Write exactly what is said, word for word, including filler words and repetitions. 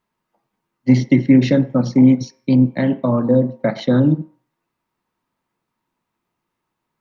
This diffusion proceeds in an ordered fashion.